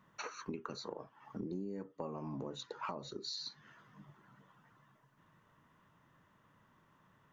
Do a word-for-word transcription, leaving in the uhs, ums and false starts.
of Newcastle, near Bournemouth Houses.